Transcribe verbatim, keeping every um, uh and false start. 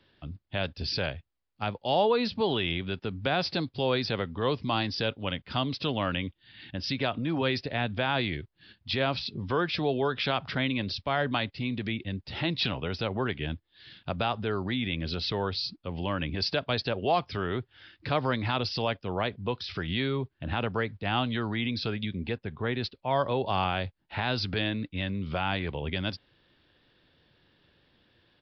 had to say. I've always believed that the best employees have a growth mindset when it comes to learning and seek out new ways to add value. Jeff's virtual workshop training inspired my team to be intentional, there's that word again, about their reading as a source of learning. His step-by-step walkthrough covering how to select the right books for you and how to break down your reading so that you can get the greatest R O I has been invaluable. Again, that's